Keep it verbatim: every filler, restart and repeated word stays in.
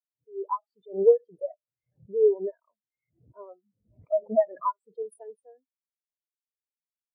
the oxygen were to dip, we will know. Um, like we have an oxygen sensor.